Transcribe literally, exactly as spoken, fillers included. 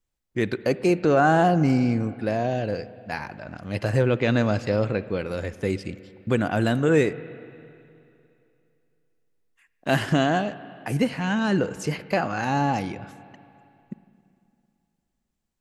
Que tu, es que tu ánimo, claro. Nah, no, no, me estás desbloqueando demasiados recuerdos, Stacy. Bueno, hablando de... Ajá, ahí déjalo, si es caballo.